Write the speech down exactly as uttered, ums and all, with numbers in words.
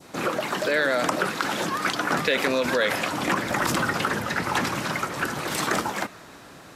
They're uh, taking a little break.